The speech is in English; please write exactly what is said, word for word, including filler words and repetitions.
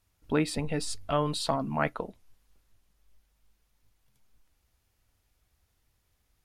pleasing his own son Michael.